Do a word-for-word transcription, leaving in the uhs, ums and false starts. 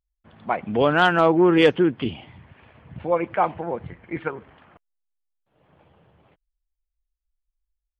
Vai. Buon anno, auguri a tutti. Fuori campo voce, vi saluto.